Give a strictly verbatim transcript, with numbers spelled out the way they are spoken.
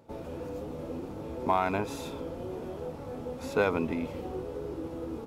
minus seventy